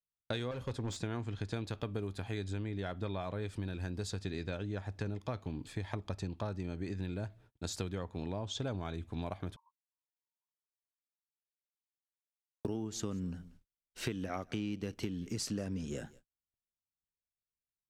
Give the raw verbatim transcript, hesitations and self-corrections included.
أيها الأخوة المستمعون، في الختام تقبلوا تحية زميلي عبد الله عريف من الهندسة الإذاعية، حتى نلقاكم في حلقة قادمة بإذن الله. نستودعكم الله، والسلام عليكم ورحمة الله. دروس في العقيدة الإسلامية.